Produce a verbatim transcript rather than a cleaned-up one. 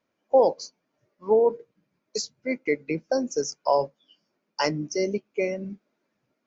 Cox wrote spirited defenses of Anglican